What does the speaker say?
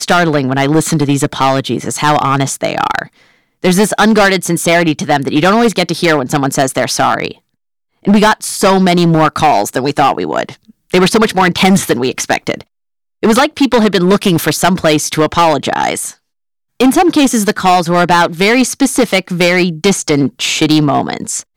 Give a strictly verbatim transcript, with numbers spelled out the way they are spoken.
startling when I listen to these apologies is how honest they are. There's this unguarded sincerity to them that you don't always get to hear when someone says they're sorry. And we got so many more calls than we thought we would. They were so much more intense than we expected. It was like people had been looking for some place to apologize. In some cases, the calls were about very specific, very distant, shitty moments.